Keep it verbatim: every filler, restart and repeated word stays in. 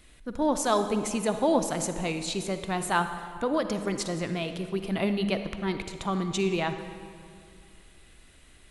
The poor soul thinks he's a horse, I suppose, she said to herself, but what difference does it make if we can only get the plank to Tom and Julia?